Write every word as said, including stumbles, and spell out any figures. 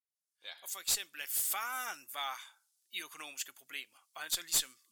Ja. Og for eksempel, at faren var i økonomiske problemer, og han så ligesom